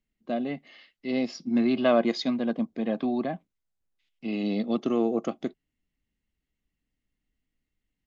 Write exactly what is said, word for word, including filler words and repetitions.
¿vale? Es medir la variación de la temperatura. Eh, otro, otro aspecto